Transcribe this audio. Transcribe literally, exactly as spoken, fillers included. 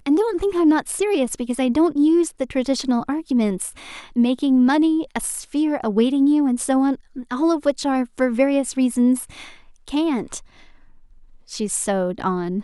And don't think I'm not serious because I don't use the traditional arguments. Making money, a sphere awaiting you, and so on, all of which are, for various reasons, can't. She sewed on.